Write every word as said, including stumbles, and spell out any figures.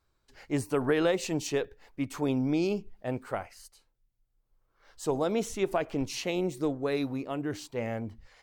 is the relationship between me and Christ. So let me see if I can change the way we understand